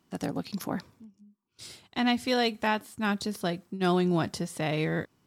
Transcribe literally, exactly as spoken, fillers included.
that they're looking for. And I feel like that's not just like knowing what to say or